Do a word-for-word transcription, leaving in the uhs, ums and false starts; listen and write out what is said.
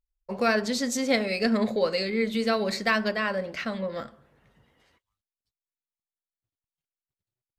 怪了，就是之前有一个很火的一个日剧叫《我是大哥大》的，你看过吗？